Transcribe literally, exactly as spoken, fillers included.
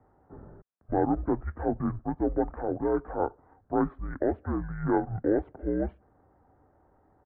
มาเริ่มกันที่ข่าวเด่นประจำวันข่าวแรกค่ะไปรษณีย์ออสเตรเลียหรือออสโพสต์